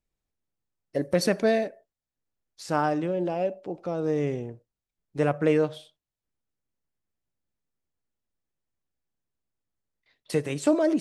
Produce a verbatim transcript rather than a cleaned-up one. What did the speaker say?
El P S P salió en la época de, de la Play dos. ¿Se te hizo